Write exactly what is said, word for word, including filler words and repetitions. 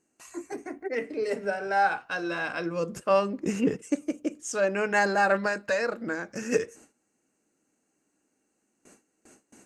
Le da la a la al botón y suena una alarma eterna.